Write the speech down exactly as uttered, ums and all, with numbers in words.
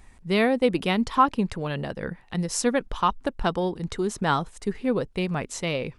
There they began talking to one another, and the servant popped the pebble into his mouth to hear what they might say.